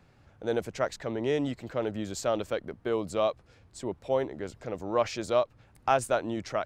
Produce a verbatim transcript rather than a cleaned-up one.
And then if a track's coming in, you can kind of use a sound effect that builds up to a point. It goes, kind of rushes up as that new track